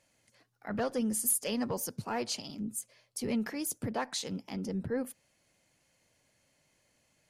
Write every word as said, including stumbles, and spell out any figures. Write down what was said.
are building sustainable supply chains to increase production and improve